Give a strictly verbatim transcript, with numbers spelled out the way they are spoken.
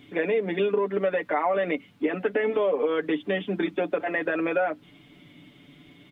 కానీ మిగిలిన రోడ్ల మీద కావాలని ఎంత టైంలో డెస్టినేషన్ రీచ్ అవుతారనే దాని మీద